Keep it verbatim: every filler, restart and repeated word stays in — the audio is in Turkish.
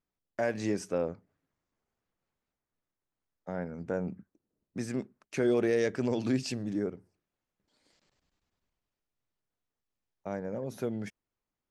Erciyes Dağı. Aynen ben bizim köy oraya yakın olduğu için biliyorum. Aynen ama sönmüş.